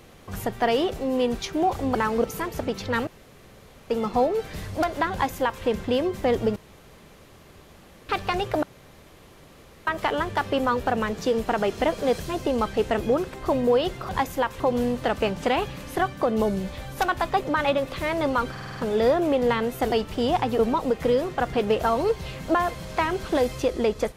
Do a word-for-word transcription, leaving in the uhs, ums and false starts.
สตรีมินชั่วมนางรุปซ้ำสปีชน้ำติงมาหงบรรดาไอสลับเพลิมเพลิมเป็นบินเหตุการณ์นี้กับการกัดล้างกับปีมองประมาณเชียงประใบเปรกในทั้งตีมาเพย์ประบุนคงมุ้ยไอสลับคมตระเปียงเจรสรกกลมุมสมัติกัดบานไอเดินท่าในมองหังเลือมินลานสันใบพีอายุมอกมือเครื่องประเภทใบองแบบตามเพลย์เจ็ดเลยจัด